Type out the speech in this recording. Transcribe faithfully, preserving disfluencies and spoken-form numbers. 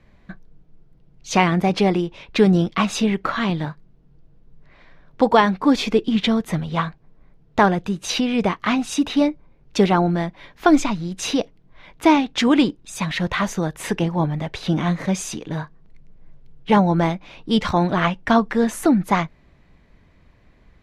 小杨在这里祝您安息日快乐。不管过去的一周怎么样，到了第七日的安息天，就让我们放下一切，在主里享受他所赐给我们的平安和喜乐。让我们一同来高歌颂赞。